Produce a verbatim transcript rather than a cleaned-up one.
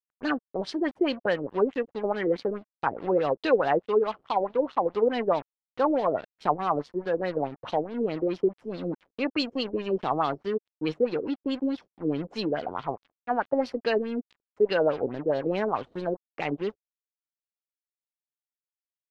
那我是在这一本文学苦短的人生百味哦，对我来说有好多好多那种跟我小王老师的那种童年的一些记忆，因为毕竟毕竟小王老师也是有一滴滴年纪的了嘛哈。那么但是跟这个我们的连阳老师呢，感觉